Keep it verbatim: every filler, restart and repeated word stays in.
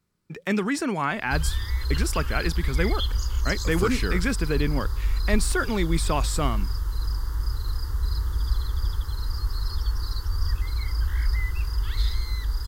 And the reason why ads exist like that is because they work, right? They For wouldn't sure. exist if they didn't work. And certainly we saw some.